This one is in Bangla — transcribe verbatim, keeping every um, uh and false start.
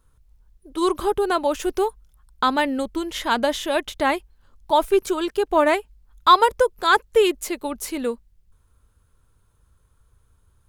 দুর্ঘটনাবশত আমার নতুন সাদা শার্টটায় কফি চলকে পড়ায় আমার তো কাঁদতে ইচ্ছে করছিল।